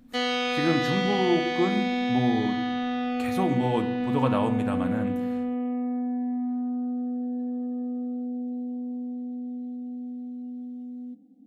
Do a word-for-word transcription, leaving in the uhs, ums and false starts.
지금 중국은 뭐 계속 뭐 보도가 나옵니다만은